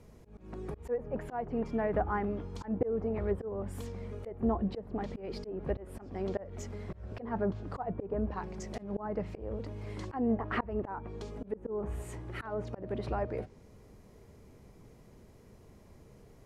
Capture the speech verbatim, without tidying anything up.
So it's exciting to know that I'm, I'm building a resource that's not just my PhD, but it's something that can have a, quite a big impact in the wider field, and having that resource housed by the British Library.